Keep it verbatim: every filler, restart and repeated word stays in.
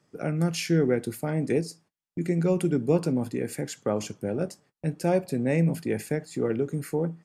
but are not sure where to find it, you can go to the bottom of the effects browser palette and type the name of the effect you are looking for